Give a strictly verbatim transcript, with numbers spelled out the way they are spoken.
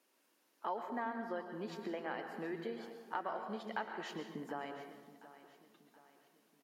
Aufnahmen sollten nicht länger als nötig, aber auch nicht abgeschnitten sein.